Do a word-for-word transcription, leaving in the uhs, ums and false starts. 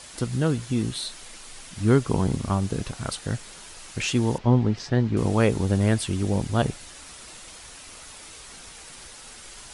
It's of no use you're going on there to ask her, for she will only send you away with an answer you won't like.